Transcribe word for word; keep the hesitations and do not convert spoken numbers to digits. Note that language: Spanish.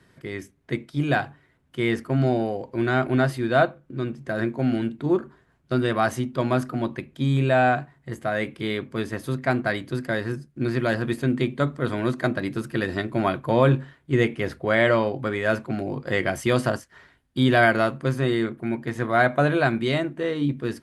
que es Tequila, que es como una, una ciudad donde te hacen como un tour, donde vas y tomas como tequila, está de que pues estos cantaritos que a veces, no sé si lo hayas visto en TikTok, pero son unos cantaritos que les echan como alcohol y de que es cuero, bebidas como eh, gaseosas. Y la verdad, pues eh, como que se va padre el ambiente y pues